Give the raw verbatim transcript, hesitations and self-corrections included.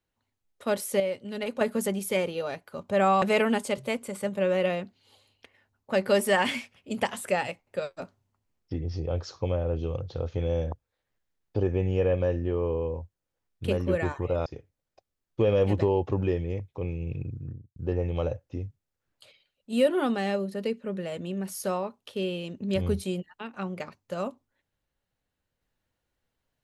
Forse non è qualcosa di serio, ecco, però avere una certezza è sempre avere qualcosa in tasca, ecco. Sì, sì, anche secondo me hai ragione, cioè alla fine prevenire è meglio, Che meglio che curare. curarsi. Tu hai mai Eh beh. avuto problemi con degli animaletti? Io non ho mai avuto dei problemi, ma so che mia Mm. cugina ha un gatto